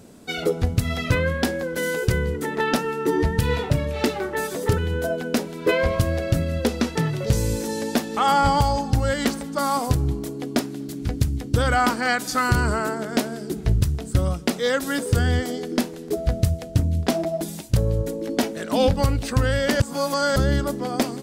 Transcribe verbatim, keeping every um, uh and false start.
I had time for everything, an open trail available